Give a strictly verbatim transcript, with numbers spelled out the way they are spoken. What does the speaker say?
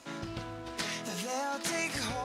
They'll take home